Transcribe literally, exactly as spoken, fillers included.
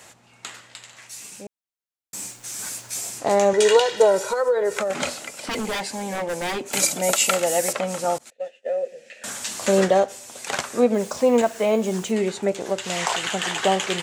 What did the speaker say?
And we let the carburetor parts sit in gasoline overnight just to make sure that everything's all flushed out and cleaned up. We've been cleaning up the engine too, just to make it look nice. There's a bunch of gunk and